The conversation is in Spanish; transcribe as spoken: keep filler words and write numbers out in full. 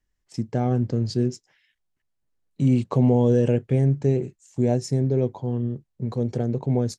citaba entonces, y como de repente fui haciéndolo con, encontrando como es-